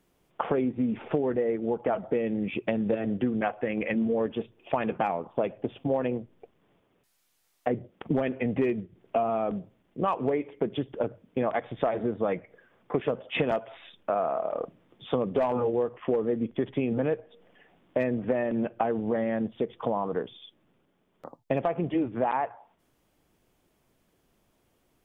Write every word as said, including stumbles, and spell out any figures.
crazy four-day workout binge and then do nothing and more just find a balance. Like this morning, I went and did uh, not weights, but just uh, you know exercises like push-ups, chin-ups, uh, some abdominal work for maybe fifteen minutes, and then I ran six kilometers. And if I can do that